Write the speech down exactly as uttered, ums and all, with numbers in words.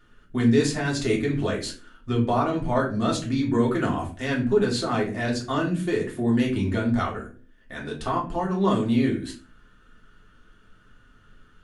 When this has taken place, the bottom part must be broken off and put aside as unfit for making gunpowder, and the top part alone used.